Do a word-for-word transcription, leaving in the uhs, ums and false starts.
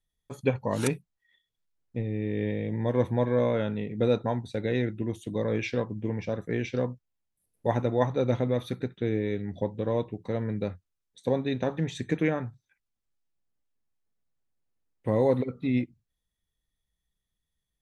ضحكوا عليه. إيه، مرة في مرة يعني بدأت معاهم بسجاير، ادوله السيجارة يشرب، ادوله مش عارف ايه يشرب. واحدة بواحدة دخل بقى في سكة المخدرات والكلام من ده. بس طبعا دي انت عارف دي مش سكته يعني. فهو دلوقتي